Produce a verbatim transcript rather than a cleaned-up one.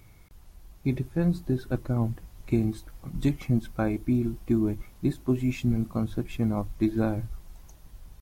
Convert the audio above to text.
He defends this account against objections by appeal to a dispositional conception of desire.